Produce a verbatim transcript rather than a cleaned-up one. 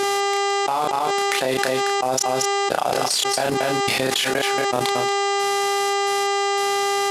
Play take us, the others, and hit,